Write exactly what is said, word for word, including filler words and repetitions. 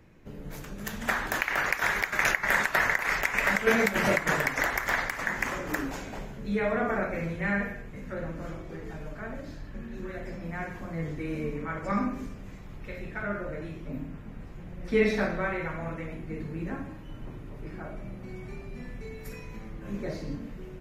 Y ahora, para terminar, esto eran todos los poetas locales, y voy a terminar con el de Marwan, que fijaros lo que dice: ¿quieres salvar el amor de, de tu vida? Fijaros. Dice así: